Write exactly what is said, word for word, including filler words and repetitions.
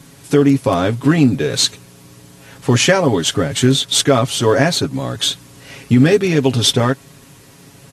thirty-five green disc. For shallower scratches, scuffs, or acid marks, you may be able to start